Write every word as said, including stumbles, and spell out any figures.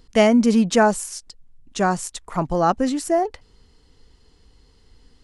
Then did he just, just crumple up, as you said?